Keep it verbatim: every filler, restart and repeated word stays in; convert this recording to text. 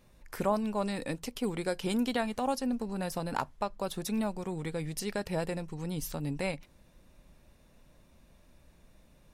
그런 거는 특히 우리가 개인 기량이 떨어지는 부분에서는 압박과 조직력으로 우리가 유지가 돼야 되는 부분이 있었는데